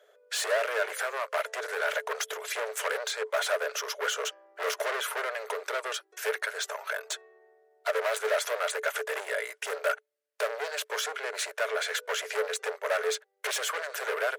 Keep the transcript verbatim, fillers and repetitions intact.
se ha realizado a partir de la reconstrucción forense basada en sus huesos, los cuales fueron encontrados cerca de Stonehenge. Además de las zonas de cafetería y tienda, también es posible visitar las exposiciones temporales que se suelen celebrar